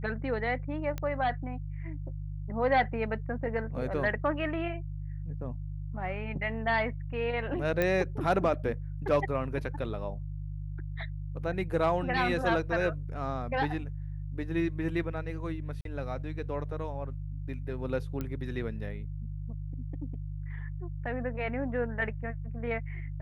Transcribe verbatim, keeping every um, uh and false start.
गलती हो जाए ठीक है, कोई बात नहीं, हो जाती है बच्चों से गलती, वही और तो। लड़कों के लिए वही तो। भाई डंडा स्केल। अरे हर बात पे जाओ ग्राउंड का चक्कर लगाओ। पता नहीं ग्राउंड नहीं, ग्राउंड ऐसा साफ लगता है करो। आ, ग्रा... बिजली बिजली बिजली बनाने की कोई मशीन लगा दो कि दौड़ता रहो और दिल दिल- बोला स्कूल की बिजली बन जाएगी। तभी तो कह रही हूँ जो लड़कियों के लिए